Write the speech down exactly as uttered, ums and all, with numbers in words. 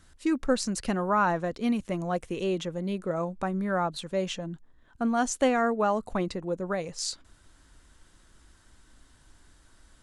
Few persons can arrive at anything like the age of a Negro by mere observation, unless they are well acquainted with the race.